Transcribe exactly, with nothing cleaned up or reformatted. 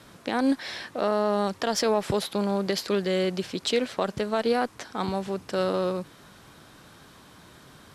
pe an. Traseul a fost unul destul de dificil, foarte variat. Am avut